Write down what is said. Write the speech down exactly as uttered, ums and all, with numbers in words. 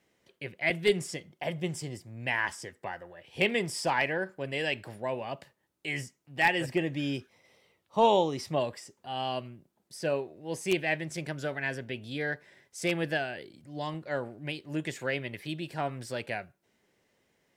If Edvinsson, Edvinsson is massive, by the way. Him and Seider, when they like grow up, is that is going to be, holy smokes. Um, so we'll see if Edvinsson comes over and has a big year. Same with uh, Long or Lucas Raymond. If he becomes like a